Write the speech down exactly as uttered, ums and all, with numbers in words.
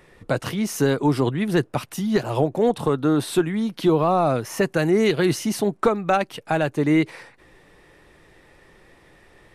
Patrice, aujourd'hui, vous êtes parti à la rencontre de celui qui aura, cette année, réussi son comeback à la télé.